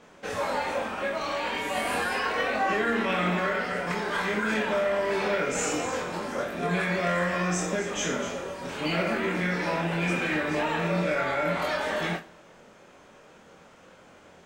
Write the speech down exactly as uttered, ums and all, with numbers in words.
Here, Margaret, you may borrow this. You may borrow this picture. Whenever you get lonely to your mom and dad,